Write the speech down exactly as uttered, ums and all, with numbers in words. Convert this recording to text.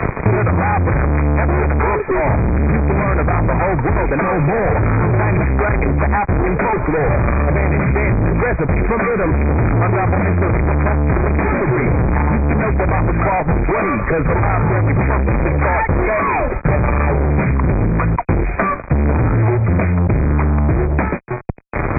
To the rapper, after the bookstore, you can learn about the whole world and no more. Timeless dragons to African folklore, abandoned dances, recipes from Italy, unravel mysteries of customs and history. You can know about the twelve and twenty, cause the library purpose is called today.